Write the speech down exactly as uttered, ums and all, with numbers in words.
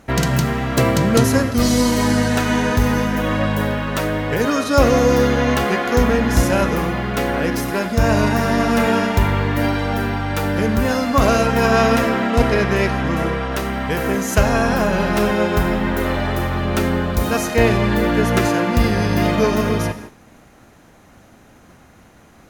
No sé tú, pero yo he comenzado a extrañar. En mi almohada no te dejo de pensar. Las gentes, mis amigos,